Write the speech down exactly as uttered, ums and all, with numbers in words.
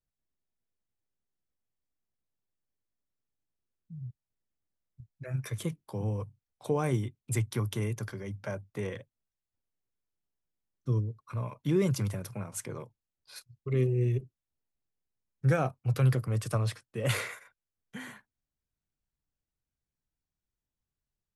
なんか結構怖い絶叫系とかがいっぱいあって、そう、あの、遊園地みたいなとこなんですけど、それがもうとにかくめっちゃ楽しくって。